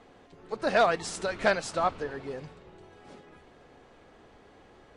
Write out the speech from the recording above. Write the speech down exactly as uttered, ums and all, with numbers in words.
What the hell? I just st kind of stopped there again.